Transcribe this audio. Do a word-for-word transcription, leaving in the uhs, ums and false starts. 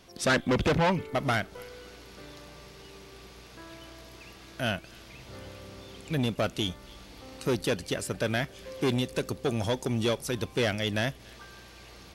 សាយមើលផ្ទះផងបាទបាទអឺនៅនាងប៉ាទីធ្វើចិត្តជាក់សិនទៅណាពេលនេះទឹកកំពុងរហូតកុំយកស្អីទៅពាំងអីណា